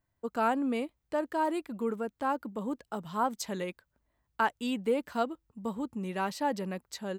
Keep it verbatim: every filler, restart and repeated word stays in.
दोकानमे तरकारीक गुणवत्ताक बहुत अभाव छलैक आ ई देखब बहुत निराशाजनक छल।